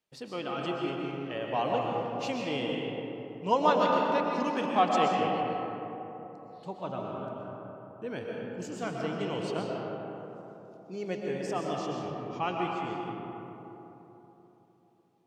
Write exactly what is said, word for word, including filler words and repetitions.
İşte böyle acayip bir e, varlık. Şimdi normal vakitte kuru bir parça ekmek. Tok adamlar, değil mi? Hususen zengin olsa nimetleri ise anlaşılmıyor. Halbuki